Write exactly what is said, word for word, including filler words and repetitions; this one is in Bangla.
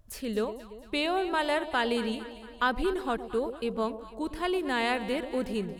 ছিল পেয়োরমালার পালেরি, আভিনহট্ট এবং কুথালি নায়ারদের অধীন।